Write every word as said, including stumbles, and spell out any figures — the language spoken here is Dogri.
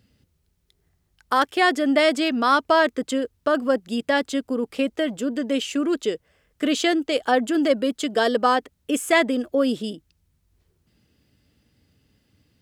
आखेआ जंदा ऐ जे महाभारत च भगवद गीता च कुरुखेतर जुद्ध दे शुरू च कृश्ण ते अर्जुन दे बिच्च गल्ल बात इस्सै दिन होई ही।